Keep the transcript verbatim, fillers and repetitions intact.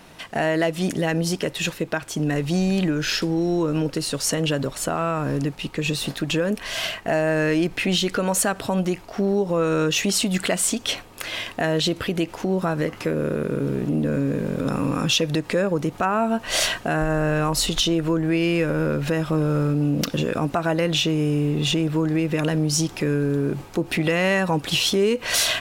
Euh, la, vie, la musique a toujours fait partie de ma vie, le show, euh, monter sur scène, j'adore ça euh, depuis que je suis toute jeune. Euh, et puis j'ai commencé à prendre des cours, euh, je suis issue du classique. Euh, j'ai pris des cours avec euh, une, un, un chef de chœur au départ. Euh, ensuite, j'ai évolué euh, vers... Euh, en parallèle, j'ai, j'ai évolué vers la musique euh, populaire, amplifiée.